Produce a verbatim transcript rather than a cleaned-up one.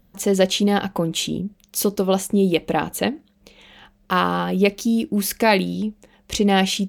se začíná a končí, co to vlastně je práce a jaký úskalí přináší